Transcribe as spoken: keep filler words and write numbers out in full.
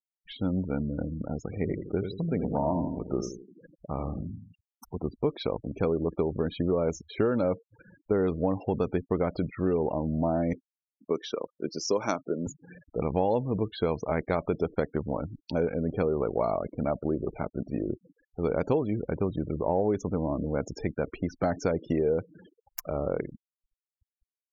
and then I was like, hey, there's something wrong with this um, with this bookshelf. And Kelly looked over and she realized, sure enough, there is one hole that they forgot to drill on my bookshelf. It just so happens that of all of the bookshelves, I got the defective one. And then Kelly was like, wow, I cannot believe this happened to you. I was like, I told you, I told you, there's always something wrong. And we had to take that piece back to IKEA, uh,